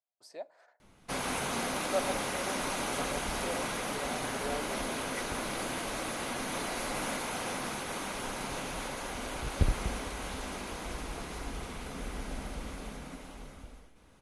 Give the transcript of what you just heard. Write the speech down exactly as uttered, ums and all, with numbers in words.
Rusia.